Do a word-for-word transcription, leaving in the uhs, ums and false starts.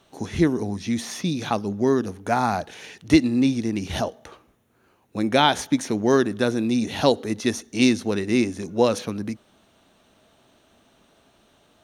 heroes, you see how the word of God didn't need any help. When God speaks a word, it doesn't need help. It just is what it is. It was from the beginning.